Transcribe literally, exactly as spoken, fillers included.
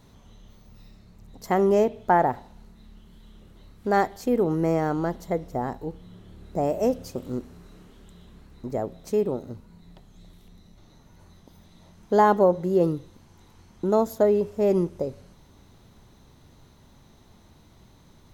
Changué para nachi rumea macha ya'u te'e chi'in yauchi ru'un. Lavo bien, no soy gente